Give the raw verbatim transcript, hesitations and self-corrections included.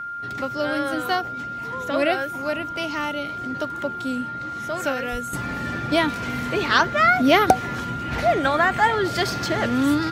Buffalo uh, wings and stuff. Sodas. What if what if they had it in tteokbokki? Sodas. Sodas. Yeah. They have that? Yeah. I didn't know that. I thought it was just chips. Mm.